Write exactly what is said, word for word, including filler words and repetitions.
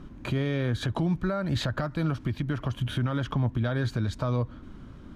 que se cumplan y se acaten los principios constitucionales como pilares del Estado